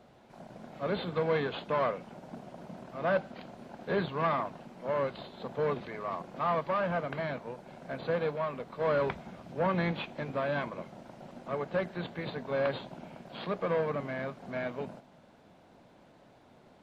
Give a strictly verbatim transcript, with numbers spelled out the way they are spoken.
Now, this is the way you start it. Now, that is round, or it's supposed to be round. Now, if I had a mantle and say they wanted a coil one inch in diameter, I would take this piece of glass, slip it over the man mantle,